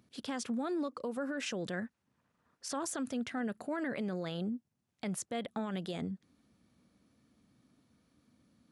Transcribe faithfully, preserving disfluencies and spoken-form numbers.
He cast one look over her shoulder, saw something turn a corner in the lane, and sped on again.